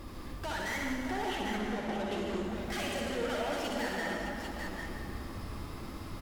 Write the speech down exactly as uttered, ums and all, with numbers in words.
ก่อนหน้านี้ก็เห็นทำตัวปกติอยู่ใครจะรู้หรอว่าคิดแบบนั้น